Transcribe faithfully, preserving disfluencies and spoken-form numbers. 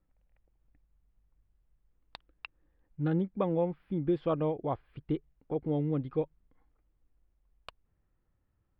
Nanikba ngom fi be so wafite ko kua ngua diko.